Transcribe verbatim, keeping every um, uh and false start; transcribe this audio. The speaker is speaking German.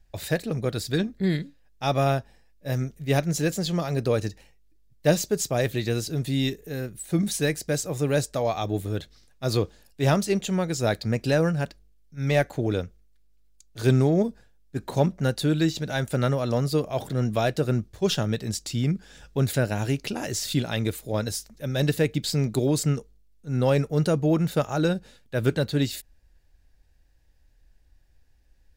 auf Vettel, um Gottes Willen. Mhm. Aber ähm, wir hatten es letztens schon mal angedeutet. Das bezweifle ich, dass es irgendwie äh, fünf, sechs Best of the Rest Dauerabo wird. Also, wir haben es eben schon mal gesagt, McLaren hat mehr Kohle. Renault bekommt natürlich mit einem Fernando Alonso auch einen weiteren Pusher mit ins Team. Und Ferrari, klar, ist viel eingefroren. Es, im Endeffekt gibt es einen großen neuen Unterboden für alle. Da wird natürlich